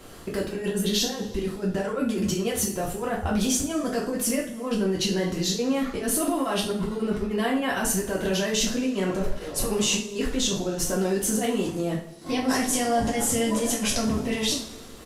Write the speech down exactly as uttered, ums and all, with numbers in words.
и которые разрешают переход дороги, где нет светофора, объяснил, на какой цвет можно начинать движение, и особо важным было напоминание о светоотражающих элементах. С помощью них пешеходы становятся заметнее. Я бы хотела дать совет детям, чтобы переш...